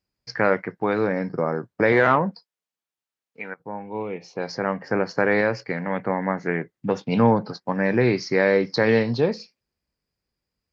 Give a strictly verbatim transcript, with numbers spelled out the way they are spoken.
cada vez que puedo entro al playground y me pongo este, a hacer aunque sea las tareas que no me toman más de dos minutos, ponele, y si hay challenges,